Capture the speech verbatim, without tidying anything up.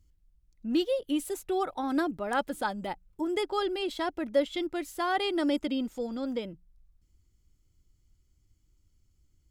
मिगी इस स्टोर औना बड़ा पसंद ऐ। उं'दे कोल म्हेशा प्रदर्शन पर सारे नमेंतरीन फोन होंदे न।